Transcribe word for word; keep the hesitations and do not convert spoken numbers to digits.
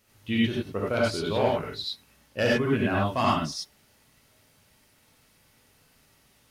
due to the professor's orders, Edward and Alphonse